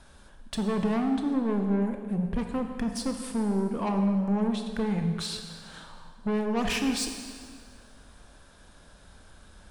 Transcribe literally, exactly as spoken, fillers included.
to go down to the river and pick up bits of food on the moist banks, where luscious